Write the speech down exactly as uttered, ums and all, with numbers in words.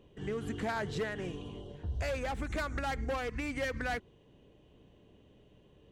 Musical Jenny. Hey, African black boy, D J Black.